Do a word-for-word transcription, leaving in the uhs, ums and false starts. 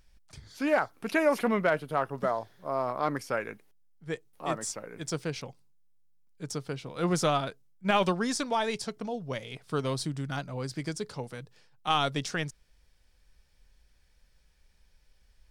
So yeah, potatoes coming back to Taco Bell. Uh, I'm excited. The, I'm excited. It's official. It's official. It was uh now the reason why they took them away, for those who do not know, is because of COVID. Uh, they trans.